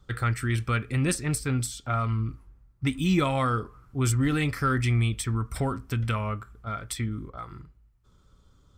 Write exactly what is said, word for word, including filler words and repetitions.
other countries, but in this instance, um, the E R was really encouraging me to report the dog uh, to um,